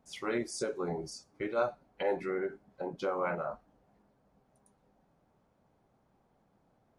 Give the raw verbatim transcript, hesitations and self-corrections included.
three siblings: Peter, Andrew, and Joanna.